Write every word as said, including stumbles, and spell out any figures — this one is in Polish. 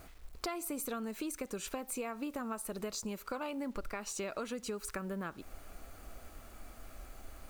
Cześć, z tej strony Fisketur Szwecja. Witam Was serdecznie w kolejnym podcaście o życiu w Skandynawii.